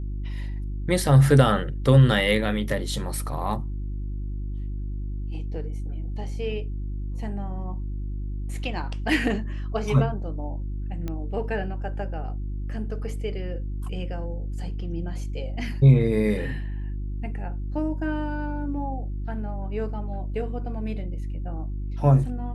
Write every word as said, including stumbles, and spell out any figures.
みゆさん普段どんな映画見たりしますか？えっとですね、私、その、好きな推しはい。バンドの、あの、ボーカルの方が監督してる映画を最近見まして、ええ。なんか、邦画も、あの、洋画も両方とも見るんですけど、はい。その